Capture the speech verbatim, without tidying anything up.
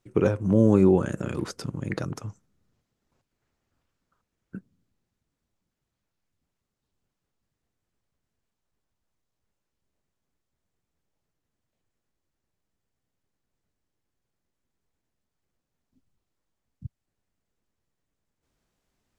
Pero es muy buena, me gustó, me encantó.